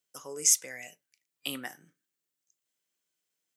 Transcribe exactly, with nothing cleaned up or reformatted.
the Holy Spirit. Amen.